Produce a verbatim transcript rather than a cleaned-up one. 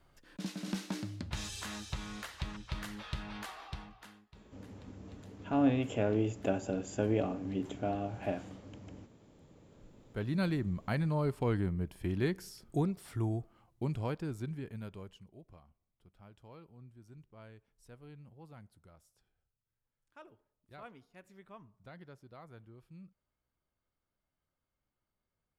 How many calories does a serving of Vitra have? Berliner Leben, eine neue Folge mit Felix und Flo. Und heute sind wir in der Deutschen Oper. Total toll. Und wir sind bei Severin Hosang zu Gast. Hallo, ja. Freue mich. Herzlich willkommen. Danke, dass wir da sein dürfen.